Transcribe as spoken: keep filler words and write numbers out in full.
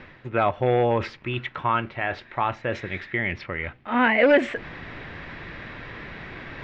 the whole speech contest process and experience for you? Uh, it was